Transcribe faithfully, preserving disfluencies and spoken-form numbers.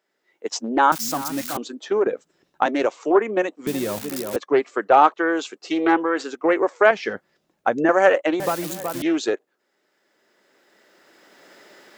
It's not something that comes intuitive. I made a forty minute video that's great for doctors, for team members. It's a great refresher. I've never had anybody use it